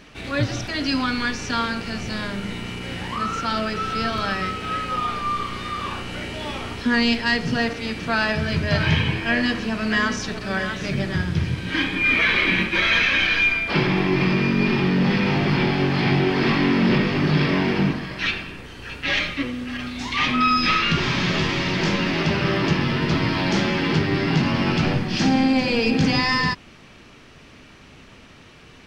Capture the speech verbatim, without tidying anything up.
We're just gonna do one more song because um, that's all we feel like. Honey, I'd play for you privately, but I don't know if you have a MasterCard big enough.